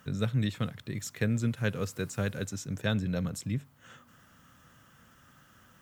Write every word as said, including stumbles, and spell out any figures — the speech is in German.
Sachen, die ich von Akte X kenne, sind halt aus der Zeit, als es im Fernsehen damals lief.